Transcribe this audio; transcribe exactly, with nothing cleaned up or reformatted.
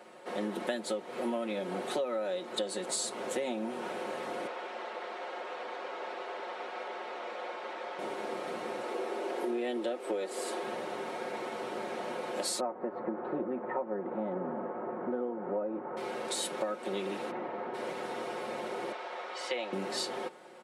and the benzyl ammonium chloride does its thing. We end up with a sock that's completely covered in little white, sparkly things.